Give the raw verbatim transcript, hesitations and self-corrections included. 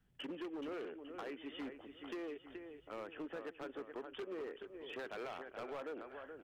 김정은을 아이씨씨 국제 어, 형사재판소 법정에 제해달라라고 하는